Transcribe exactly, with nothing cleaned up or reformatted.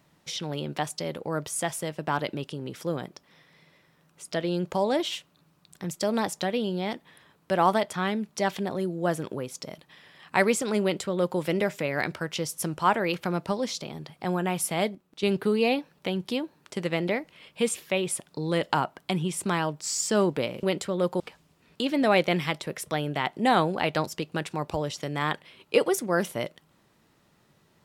emotionally invested or obsessive about it making me fluent. Studying Polish? I'm still not studying it, but all that time definitely wasn't wasted. I recently went to a local vendor fair and purchased some pottery from a Polish stand, and when I said dziękuję, thank you, to the vendor, his face lit up and he smiled so big. Went to a local, even though I then had to explain that, no, I don't speak much more Polish than that, it was worth it.